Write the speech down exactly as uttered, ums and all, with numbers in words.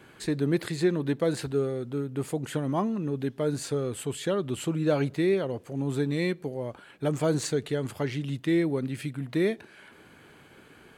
C'est de maîtriser nos dépenses de, de, de fonctionnement, nos dépenses sociales, de solidarité, alors pour nos aînés, pour l'enfance qui est en fragilité ou en difficulté.